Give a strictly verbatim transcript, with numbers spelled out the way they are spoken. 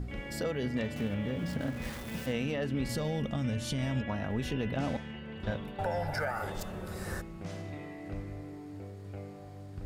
sodas next to him, guys. Uh, hey, he has me sold on the ShamWow. We should have got one. Uh, Bomb drive.